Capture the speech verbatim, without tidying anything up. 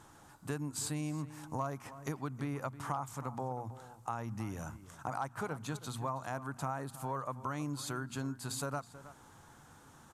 Didn't seem like it would be a profitable idea. I, I could have just as well advertised for a brain surgeon to set up